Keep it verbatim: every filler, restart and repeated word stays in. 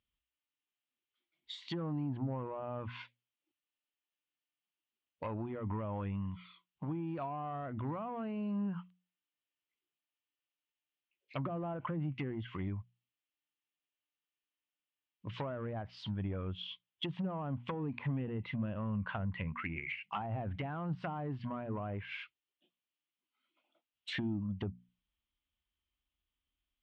still needs more love, but we are growing. We are growing. I've got a lot of crazy theories for you. Before I react to some videos, just know I'm fully committed to my own content creation. I have downsized my life to the